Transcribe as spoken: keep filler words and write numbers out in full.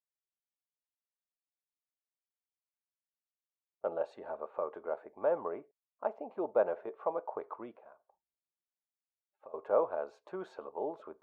Unless you have a photographic memory, I think you'll benefit from a quick recap. Photo has two syllables with